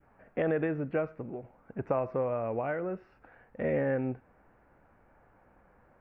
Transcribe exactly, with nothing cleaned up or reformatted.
and it is adjustable. It's also uh, wireless, and